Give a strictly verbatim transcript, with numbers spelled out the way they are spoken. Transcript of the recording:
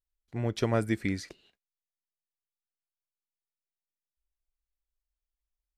mucho más difícil.